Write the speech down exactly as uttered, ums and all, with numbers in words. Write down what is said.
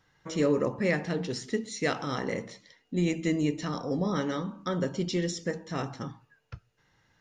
Qorti Ewropea tal-Ġustizzja qalet li d-dinjità umana għandha tiġi rispettata.